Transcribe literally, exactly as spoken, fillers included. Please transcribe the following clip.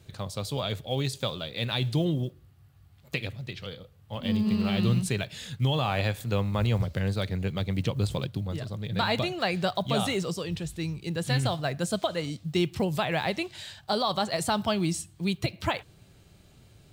that kind of stuff. So I've always felt like, and I don't take advantage of it or anything. Mm. Like, I don't say like, no lah, I have the money of my parents, so I can I can be jobless for like two months yeah. or something. But then. I but, think like the opposite yeah. is also interesting in the sense mm. of like the support that they provide, right? I think a lot of us at some point we we take pride